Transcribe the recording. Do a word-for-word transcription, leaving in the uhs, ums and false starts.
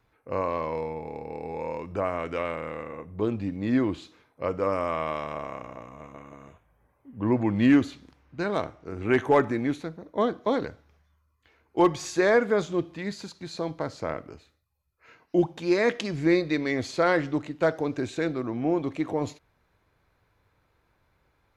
uh, da, da Band News, uh, da Globo News, sei lá, Record News, olha, olha, observe as notícias que são passadas. O que é que vem de mensagem do que está acontecendo no mundo que consta